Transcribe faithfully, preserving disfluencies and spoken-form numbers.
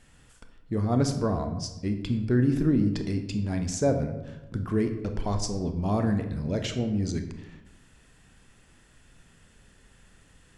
Johannes Brahms, eighteen thirty-three to eighteen ninety-seven, the great apostle of modern intellectual music,